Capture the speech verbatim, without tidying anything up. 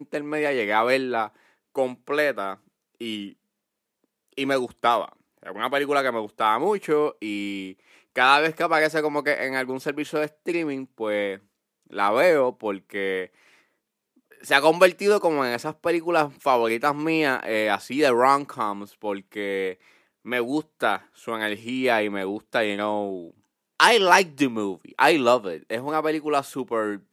intermedia llegué a verla completa y, y me gustaba. Era una película que me gustaba mucho y cada vez que aparece como que en algún servicio de streaming, pues la veo porque se ha convertido como en esas películas favoritas mías, eh, así de rom-coms, porque me gusta su energía y me gusta, you know, I like the movie, I love it. Es una película súper